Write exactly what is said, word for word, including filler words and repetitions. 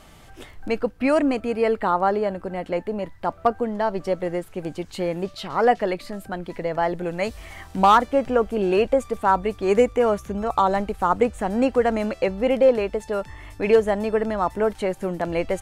మీకు pure material కావాలి అనుకున్నట్లయితే మీరు తప్పకుండా విజయ్ బ్రదర్స్కి విజిట్ చేయండి. చాలా కలెక్షన్స్ మనకి ఇక్కడ అవైలబుల్ ఉన్నాయి. మార్కెట్లోకి లేటెస్ట్ ఫ్యాబ్రిక్ ఏదైతే వస్తుందో అలాంటి ఫ్యాబ్రిక్స్ అన్నీ కూడా మేము ఎవ్రీడే లేటెస్ట్ వీడియోస్ అన్నీ కూడా మేము అప్లోడ్ చేస్తూ ఉంటాం. లేటెస్ట్